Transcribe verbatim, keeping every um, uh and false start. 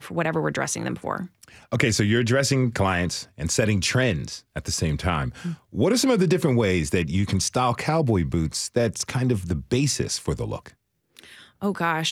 for whatever we're dressing them for. Okay, so you're addressing clients and setting trends at the same time. Mm-hmm. What are some of the different ways that you can style cowboy boots that's kind of the basis for the look? Oh, gosh.